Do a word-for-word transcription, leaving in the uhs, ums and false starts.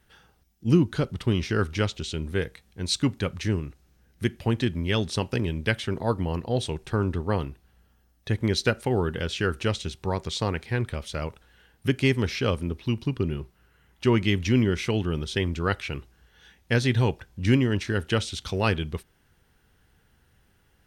Lou cut between Sheriff Justice and Vic, and scooped up June. Vic pointed and yelled something, and Dexter and Argmon also turned to run. Taking a step forward as Sheriff Justice brought the sonic handcuffs out, Vic gave him a shove into Plu Plupanu. Joey gave Junior a shoulder in the same direction. As he'd hoped, Junior and Sheriff Justice collided before